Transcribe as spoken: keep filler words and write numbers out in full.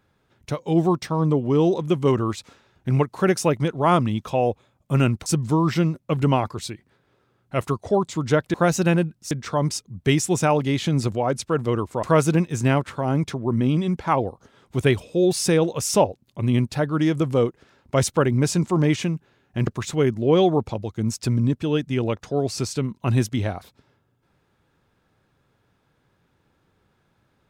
to overturn the will of the voters in what critics like Mitt Romney call an subversion of democracy. After courts rejected precedented Trump's baseless allegations of widespread voter fraud, the president is now trying to remain in power with a wholesale assault on the integrity of the vote by spreading misinformation and to persuade loyal Republicans to manipulate the electoral system on his behalf.